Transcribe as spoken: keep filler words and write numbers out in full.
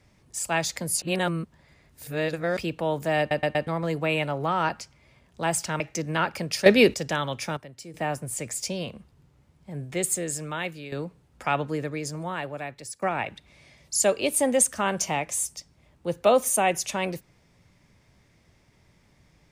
slash consume for people that, that normally weigh in a lot last time did not contribute to Donald Trump in two thousand sixteen. And this is, in my view, probably the reason why, what I've described. So it's in this context, with both sides trying to